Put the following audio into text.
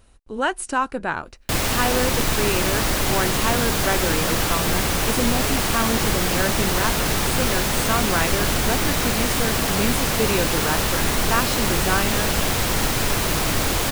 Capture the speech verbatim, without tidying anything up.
Let's talk about Tyler, the Creator, born Tyler Gregory O'Connor, is a multi-talented American rapper, singer, songwriter, record producer, music video director, fashion designer,